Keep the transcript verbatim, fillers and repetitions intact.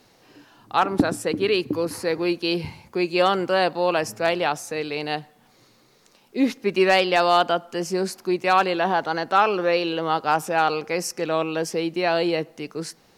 armsasse kirikusse, kuigi, kuigi on tõepoolest väljas selline ühtpidi välja vaadates just kui ideaalilähedane talveilm, aga seal keskel olles ei tea õieti, kust